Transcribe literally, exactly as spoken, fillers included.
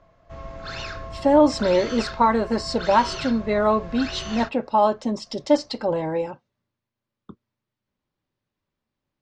Fellsmere is part of the Sebastian Vero Beach Metropolitan Statistical Area.